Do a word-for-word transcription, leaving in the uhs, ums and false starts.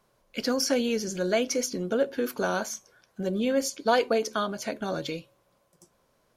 It also uses the latest in bulletproof glass and the newest lightweight armor technology.